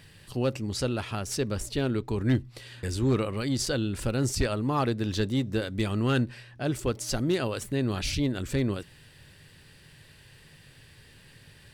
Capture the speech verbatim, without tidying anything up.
القوات المسلحة سيباستيان لوكورنو. يزور الرئيس الفرنسي المعرض الجديد بعنوان ألف وتسعمائة واثنين وعشرين ألفين